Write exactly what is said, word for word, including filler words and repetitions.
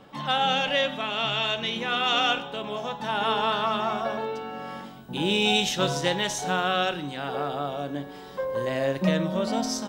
Caravan jártam a tát, és a zeneszárnyán lelkem hazaszáll.